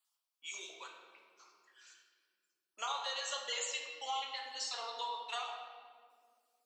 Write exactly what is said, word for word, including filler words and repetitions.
U one. Now there is a basic point in this Sarvatomutra.